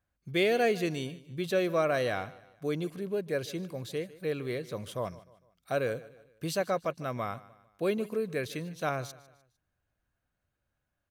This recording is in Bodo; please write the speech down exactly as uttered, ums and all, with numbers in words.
बे रायजोनि विजयवाड़ाया बयनिख्रुइबो देरसिन गंसे रेलवे जंक्शन आरो विशाखापत्तनमआ बयनिख्रुइ देरसिन जाहाज